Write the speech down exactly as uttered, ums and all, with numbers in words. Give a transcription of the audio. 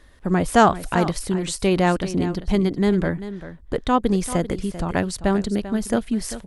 For myself, myself I'd have sooner I'd stayed out as an independent, independent member, member, but Daubeny said that he thought I was bound to make myself useful.